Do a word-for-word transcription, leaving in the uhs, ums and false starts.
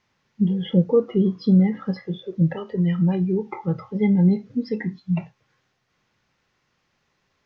De son côté, Tinef reste le second partenaire maillot pour la troisième année consécutive.